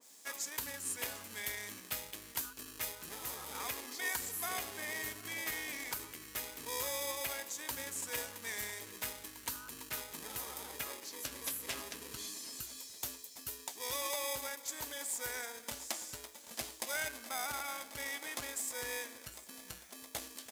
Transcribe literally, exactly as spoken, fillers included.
She misses me. I miss my baby. Oh, when she misses me. Oh, when she misses. When my baby misses.